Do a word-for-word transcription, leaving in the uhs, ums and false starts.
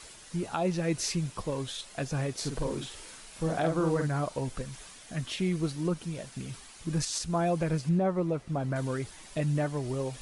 The eyes I had seen closed, as I had supposed, forever were now open, and she was looking at me with a smile that has never left my memory and never will.